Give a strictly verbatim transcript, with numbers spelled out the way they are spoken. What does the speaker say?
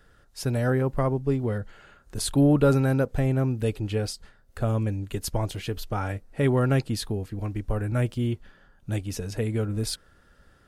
scenario probably, where the school doesn't end up paying them. They can just come and get sponsorships by, hey, we're a Nike school. If you want to be part of Nike, Nike says, hey, go to this.